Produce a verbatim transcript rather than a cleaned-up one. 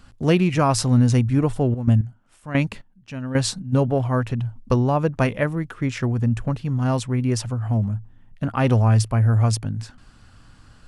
Lady Jocelyn is a beautiful woman, frank, generous, noble-hearted, beloved by every creature within twenty miles radius of her home, and idolized by her husband.